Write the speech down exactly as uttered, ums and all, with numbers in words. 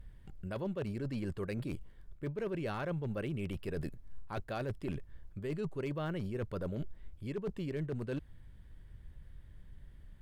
November இறுதியில் தொடங்கி பிப்ரவரி ஆரம்பம் வரை நீடிக்கிறது. அக்காலத்தில் வெகு குறைவான ஈரப்பதமும் இருபத்தி இரண்டு முதல்